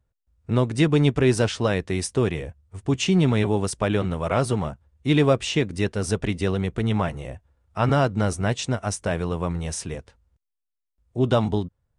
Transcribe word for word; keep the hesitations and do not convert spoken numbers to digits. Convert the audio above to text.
Но где бы ни произошла эта история, в пучине моего воспаленного разума или вообще где-то за пределами понимания, она однозначно оставила во мне след. У Дамблдора